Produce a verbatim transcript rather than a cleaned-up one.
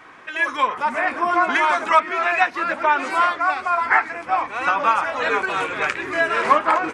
Λίγο, λίγο ντροπή δεν έχετε πάνω.